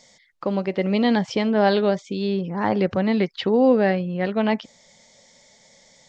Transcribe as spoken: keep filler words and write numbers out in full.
como que terminan haciendo algo así, ay, le ponen lechuga y algo nada que